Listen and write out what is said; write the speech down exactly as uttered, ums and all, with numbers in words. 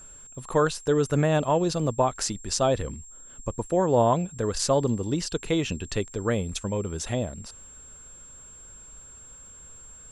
Of course, there was the man always on the box seat beside him, but before long there was seldom the least occasion to take the reins from out of his hands.